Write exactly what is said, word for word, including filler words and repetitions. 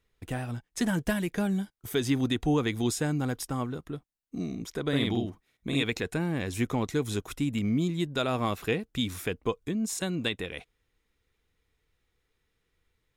Pierre, tu sais, dans le temps à l'école, là, vous faisiez vos dépôts avec vos scènes dans la petite enveloppe. Là. Hum, c'était bien beau. beau. Mais avec le temps, à ce vieux compte-là vous a coûté des milliers de dollars en frais, puis vous ne faites pas une scène d'intérêt.